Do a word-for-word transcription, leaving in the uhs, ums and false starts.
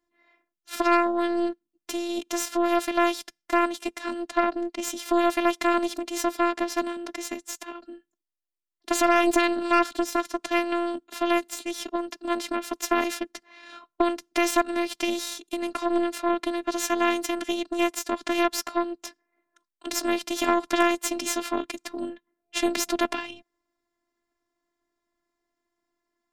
Frauen, die das vorher vielleicht gar nicht gekannt haben, die sich vorher vielleicht gar nicht mit dieser Frage auseinandergesetzt haben. Das Alleinsein macht uns nach der Trennung verletzlich und manchmal verzweifelt. Und deshalb möchte ich in den kommenden Folgen über das Alleinsein reden, jetzt auch der Herbst kommt. Und das möchte ich auch bereits in dieser Folge tun. Schön bist du dabei.